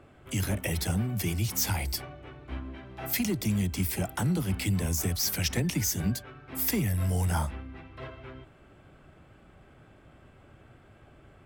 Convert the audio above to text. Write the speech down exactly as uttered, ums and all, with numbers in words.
ihre Eltern wenig Zeit. Viele Dinge, die für andere Kinder selbstverständlich sind, fehlen Mona.